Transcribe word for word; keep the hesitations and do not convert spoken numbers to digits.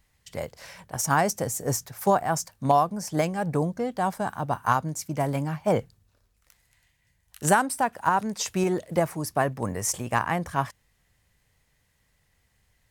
stellt. Das heißt, es ist vorerst morgens länger dunkel, dafür aber abends wieder länger hell. Samstagabendspiel der Fußball-Bundesliga. Eintracht